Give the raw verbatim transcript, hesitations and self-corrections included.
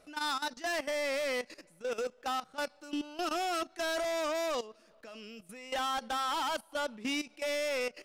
अपना जहेज़ का खत्म करो, कम ज्यादा सभी के